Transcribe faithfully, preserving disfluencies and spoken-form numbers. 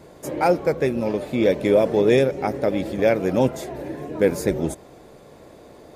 Alta tecnología que va a poder hasta vigilar de noche, persecución.